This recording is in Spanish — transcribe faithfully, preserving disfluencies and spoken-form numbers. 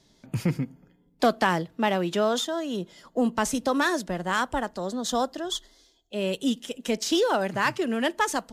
Total, maravilloso y un pasito más, ¿verdad? Para todos nosotros. Eh, y qué chiva, ¿verdad? Que uno en el pasaporte